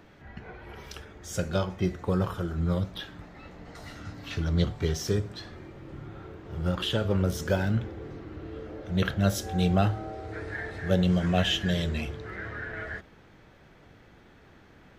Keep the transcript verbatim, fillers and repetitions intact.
סגרתי את כל החלונות של המרפסת, ועכשיו המזגן נכנס פנימה ואני ממש נהנה.